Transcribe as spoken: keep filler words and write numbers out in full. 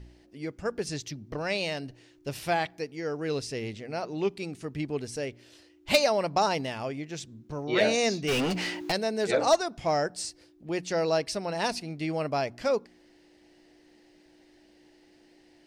Your purpose is to brand the fact that you're a real estate agent. You're not looking for people to say, hey, I want to buy now. You're just branding. Yes. And then there's yep. other parts which are like someone asking, do you want to buy a Coke?